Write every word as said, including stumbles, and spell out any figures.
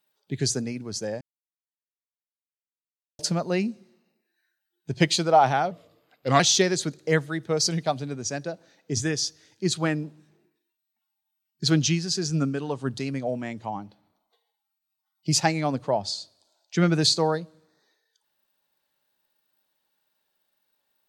because the need was there. Ultimately, the picture that I have, and I share this with every person who comes into the center, is this, is when, is when Jesus is in the middle of redeeming all mankind. He's hanging on the cross. Do you remember this story?